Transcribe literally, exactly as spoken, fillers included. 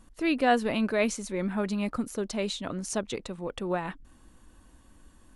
Three girls were in Grace's room holding a consultation on the subject of what to wear.